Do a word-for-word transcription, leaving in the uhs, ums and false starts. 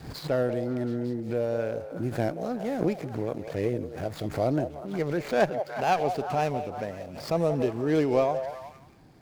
starting, and uh, we thought, well, yeah, we could go out and play and have some fun and give it a shot. That was the time of the band. Some of them did really well.